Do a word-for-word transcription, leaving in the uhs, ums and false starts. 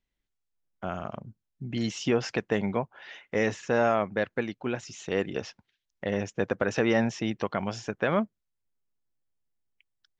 ah, vicios que tengo es ah, ver películas y series. Este, ¿te parece bien si tocamos ese tema?